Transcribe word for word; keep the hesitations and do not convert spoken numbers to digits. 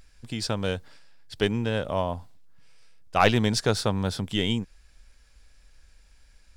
Give sig med spændende og dejlige mennesker, som, som giver en